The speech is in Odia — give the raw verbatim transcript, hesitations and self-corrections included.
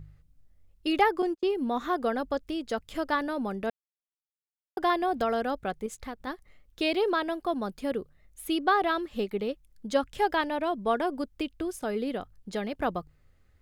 ଇଡାଗୁଞ୍ଜି ମହାଗଣପତି ଯକ୍ଷଗାନ ମଣ୍ଡଳୀ ଯକ୍ଷଗାନ ଦଳର ପ୍ରତିଷ୍ଠାତା କେରେମାନଙ୍କ ମଧ୍ୟରୁ ଶିବାରାମ ହେଗଡ଼େ ଯକ୍ଷଗାନର ବଡ଼ଗୁତିଟ୍ଟୁ ଶୈଳୀର ଜଣେ ପ୍ରବକ୍ତା ।